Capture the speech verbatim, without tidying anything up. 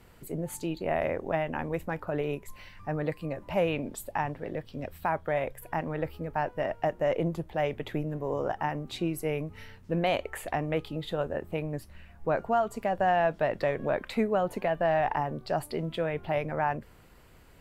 In the studio, when I'm with my colleagues and we're looking at paints and we're looking at fabrics and we're looking about the, at the interplay between them all and choosing the mix and making sure that things work well together but don't work too well together, and just enjoy playing around.